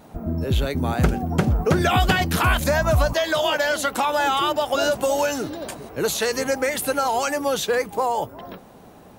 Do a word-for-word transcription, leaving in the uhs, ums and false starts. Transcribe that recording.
Det er så ikke mig, men... Nu lukker I kraftedeme for den lort, ellers så kommer jeg op og rydder bålen. Eller sæt i det mindste noget ordentligt musik på.